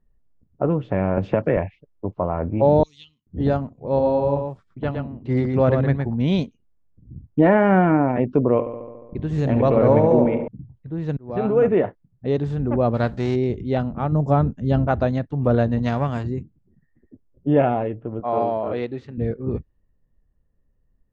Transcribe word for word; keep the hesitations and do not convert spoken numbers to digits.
Aduh, saya siapa ya? Lupa lagi. Oh, yang oh yang dikeluarin Megumi. Ya, itu bro. Itu season Yang dua bro. dikeluarin Megumi. Itu season dua. Season dua itu ya? Iya, itu season dua. Berarti yang anu kan, yang katanya tumbalannya nyawa nggak sih? Iya, itu betul. Oh, betul. iya itu season dua.